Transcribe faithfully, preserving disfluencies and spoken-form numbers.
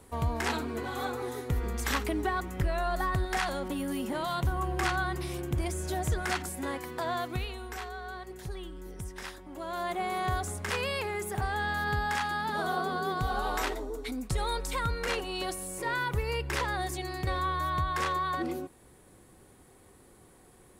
I'm talking about, girl, I love you, you're the one. This just looks like a rerun. Please, what else is on? And don't tell me you're sorry, 'cause you're not.